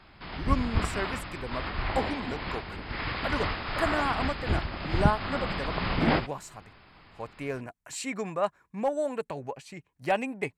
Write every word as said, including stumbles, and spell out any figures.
Room ꯁꯔꯚꯤꯁꯀꯤꯗꯃꯛ ꯑꯍꯨꯝꯂꯛ ꯀꯧꯈ꯭ꯔꯦ, ꯑꯗꯨꯒ ꯀꯅꯥ ꯑꯃꯠꯇꯅ ꯂꯥꯛꯅꯕꯒꯤꯗꯃꯛ ꯋꯥ ꯁꯥꯗꯦ꯫ ꯍꯣꯇꯦꯜꯅ ꯑꯁꯤꯒꯨꯝꯕ ꯃꯑꯣꯡꯗ ꯇꯧꯕ ꯑꯁꯤ ꯌꯥꯅꯤꯡꯗꯦ꯫